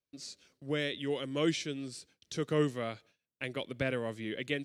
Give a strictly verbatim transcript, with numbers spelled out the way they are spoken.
where your emotions took over and got the better of you, against